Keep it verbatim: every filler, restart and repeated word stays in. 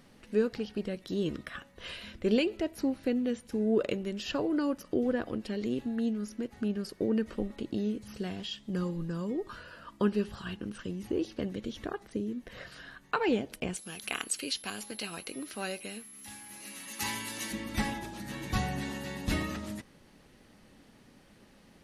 wirklich wieder gehen kann. Den Link dazu findest du in den Shownotes oder unter leben-mit-ohne.de slash no no und wir freuen uns riesig, wenn wir dich dort sehen. Aber jetzt erstmal ganz viel Spaß mit der heutigen Folge.